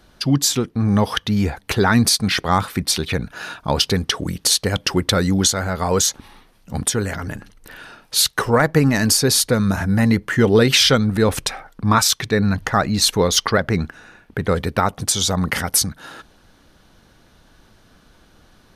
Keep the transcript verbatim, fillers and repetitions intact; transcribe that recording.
tutzelten noch die kleinsten Sprachwitzelchen aus den Tweets der Twitter-User heraus, um zu lernen. Scrapping and System Manipulation wirft Musk den K Is vor. Scrapping bedeutet Daten zusammenkratzen.